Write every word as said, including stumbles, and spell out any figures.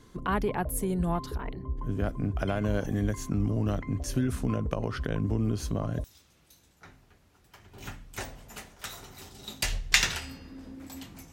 A D A C Nordrhein. Wir hatten alleine in den letzten Monaten zwölfhundert Baustellen bundesweit.